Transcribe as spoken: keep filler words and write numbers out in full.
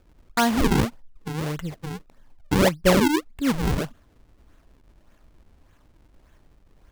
I have, what is it? You have done to her.